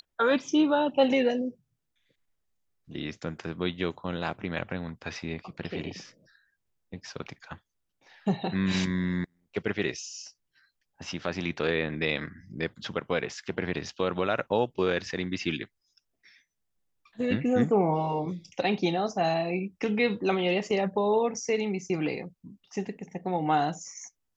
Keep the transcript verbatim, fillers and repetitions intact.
A ver si va, dale, dale. Listo, entonces voy yo con la primera pregunta, así de qué Ok. prefieres, exótica. Mm, ¿qué prefieres? Así facilito de, de, de superpoderes. ¿Qué prefieres? ¿Poder volar o poder ser invisible? Yo creo ¿Mm? que eso es ¿Mm? como tranquilo, o sea, creo que la mayoría sería por ser invisible. Siento que está como más.